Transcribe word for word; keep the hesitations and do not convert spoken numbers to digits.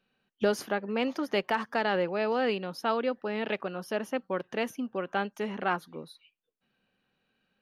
Los fragmentos de cáscara de huevo de dinosaurio pueden reconocerse por tres importantes rasgos.